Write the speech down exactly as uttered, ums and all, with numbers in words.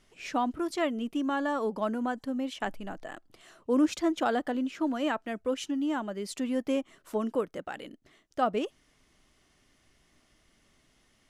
সম্প্রচার নীতিমালা ও গণমাধ্যমের স্বাধীনতা। অনুষ্ঠান চলাকালীন সময়ে আপনার প্রশ্ন নিয়ে আমাদের স্টুডিওতে ফোন করতে পারেন। তবে